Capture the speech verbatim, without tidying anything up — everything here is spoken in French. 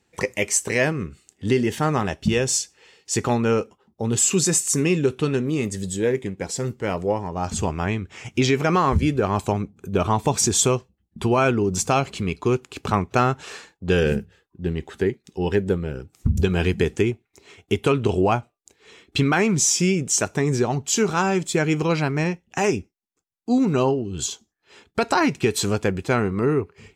extrême, l'éléphant dans la pièce, c'est qu'on a, on a sous-estimé l'autonomie individuelle qu'une personne peut avoir envers soi-même. Et j'ai vraiment envie de, renfor- de renforcer ça. Toi, l'auditeur qui m'écoute, qui prend le temps de, de m'écouter, au rythme de me, de me répéter, et t'as le droit. Puis même si certains diront que tu rêves, tu y arriveras jamais, hey, who knows? Peut-être que tu vas t'habituer à un mur